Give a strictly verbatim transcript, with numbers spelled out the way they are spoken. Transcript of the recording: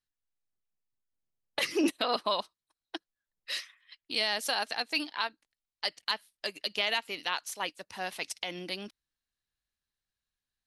No. Yeah, so I, th I think I, I, I, again, I think that's like the perfect ending